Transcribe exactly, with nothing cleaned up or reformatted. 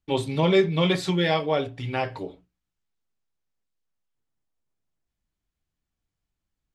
Pues no le, no le sube agua al tinaco.